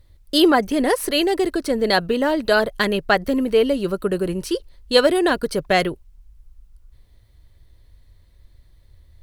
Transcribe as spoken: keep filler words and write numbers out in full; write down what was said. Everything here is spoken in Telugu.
ఈ మధ్యన శ్రీనగర్ కు చెందిన బిలాల్ డార్ అనే పద్దెనిమిదేళ్ల యువకుడు గురించి ఎవరో నాకు చెప్పారు.